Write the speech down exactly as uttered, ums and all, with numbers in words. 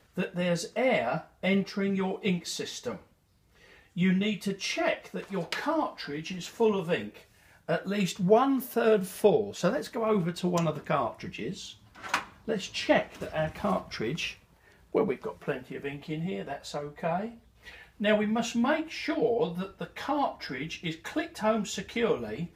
that there's air entering your ink system. You need to check that your cartridge is full of ink, at least one third full. So let's go over to one of the cartridges. Let's check that our cartridge, well, we've got plenty of ink in here, that's okay. Now we must make sure that the cartridge is clicked home securely